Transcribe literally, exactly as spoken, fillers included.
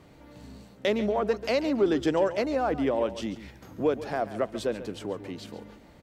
any more than any religion or any ideology would have representatives who are peaceful.